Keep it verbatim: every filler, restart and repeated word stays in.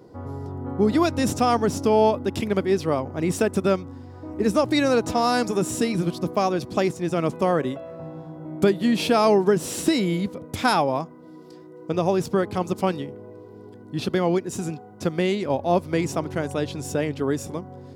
Will you at this time restore the kingdom of Israel? And he said to them, it is not for you to know the times or the seasons which the Father has placed in his own authority, but you shall receive power when the Holy Spirit comes upon you. You shall be my witnesses to me, or of me, some translations say, in Jerusalem,